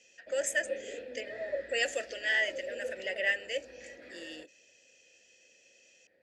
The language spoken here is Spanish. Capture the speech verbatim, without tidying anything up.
Cosas, tengo fui afortunada de tener una familia grande y